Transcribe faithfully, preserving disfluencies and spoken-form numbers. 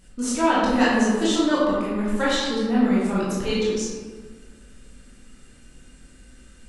Lestrade took out his official notebook and refreshed his memory from its pages.